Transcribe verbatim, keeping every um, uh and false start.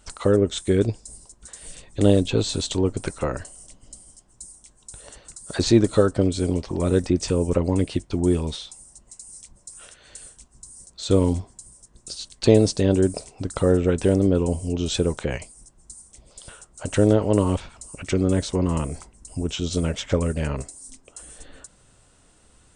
The car looks good, and I adjust this to look at the car. I see the car comes in with a lot of detail, but I want to keep the wheels. So, staying standard, the car is right there in the middle. We'll just hit OK. I turn that one off. I turn the next one on, which is the next color down.